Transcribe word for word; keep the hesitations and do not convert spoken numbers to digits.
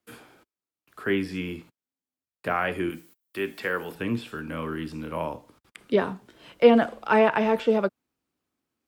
crazy guy who did terrible things for no reason at all. Yeah. And I, I actually have a